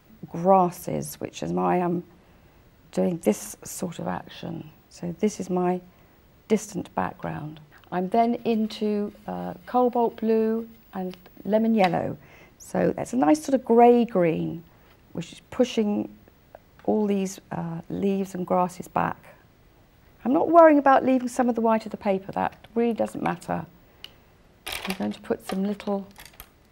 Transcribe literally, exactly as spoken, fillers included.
grasses, which is why I'm doing this sort of action. So this is my distant background. I'm then into uh, cobalt blue and lemon yellow. So that's a nice sort of grey-green, which is pushing all these uh, leaves and grasses back. I'm not worrying about leaving some of the white of the paper. That really doesn't matter. I'm going to put some little